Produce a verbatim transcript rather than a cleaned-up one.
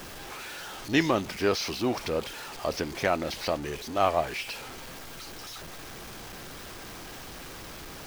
Niemand, der es versucht hat, hat den Kern des Planeten erreicht.